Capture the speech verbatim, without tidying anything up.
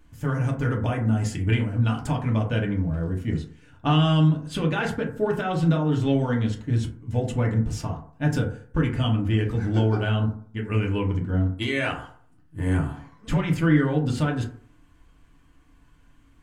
throw it out there to Biden, I see. But anyway, I'm not talking about that anymore. I refuse. Um, so a guy spent four thousand dollars lowering his, his Volkswagen Passat. That's a pretty common vehicle to lower down, get really low to the ground. Yeah. Yeah. twenty-three-year-old decided to